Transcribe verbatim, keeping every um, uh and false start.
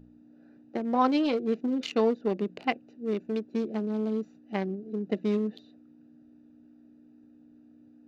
The morning and evening shows will be packed with meaty analysis and interviews.